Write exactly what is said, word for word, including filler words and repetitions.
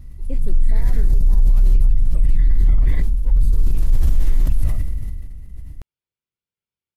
It's as bad as the attitude upstairs.